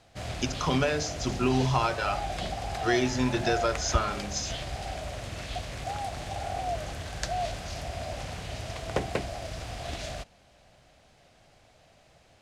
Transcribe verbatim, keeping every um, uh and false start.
It commenced to blow harder, raising the desert sands.